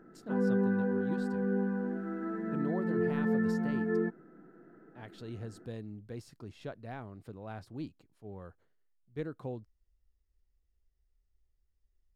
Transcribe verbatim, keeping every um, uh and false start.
It's not something that we're used to. The northern half of the state actually has been basically shut down for the last week for bitter cold